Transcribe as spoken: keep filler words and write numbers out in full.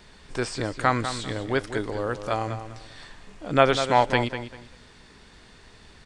This you know comes you know with Google Earth. Um, another small thing.